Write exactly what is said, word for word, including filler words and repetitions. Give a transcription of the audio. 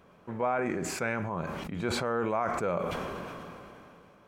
Everybody, it's Sam Hunt. You just heard Locked Up.